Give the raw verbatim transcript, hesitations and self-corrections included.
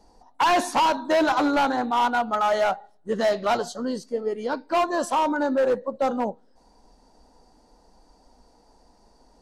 ऐसा दिल अल्लाह ने माना बनाया जिसे गल सुनी इसके मेरी अक्खां दे सामने मेरे पुत्र नूं